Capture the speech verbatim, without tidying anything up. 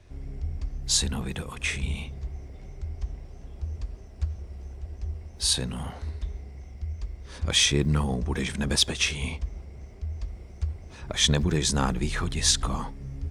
synovi do očí. Synu, až jednou budeš v nebezpečí, až nebudeš znát východisko,